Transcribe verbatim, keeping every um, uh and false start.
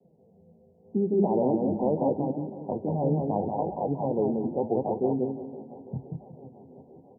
呢啲大佬唔該晒，頭先喺大手睇開你嗰部手機。